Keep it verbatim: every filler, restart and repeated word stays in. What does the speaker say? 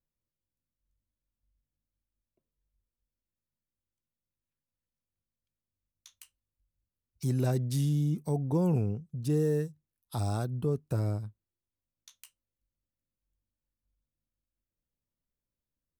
Ìlàjì ọgọ́rùn-ún jẹ́ àádọ́ta.